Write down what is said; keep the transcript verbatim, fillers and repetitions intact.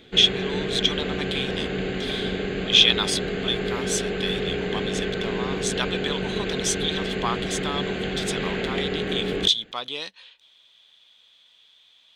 Nashvillu s Johnem McCainem. Žena z publika se tehdy Obamy zeptala, zda by byl ochoten stíhat v Pákistánu vůdce Al-Káidy i v případě,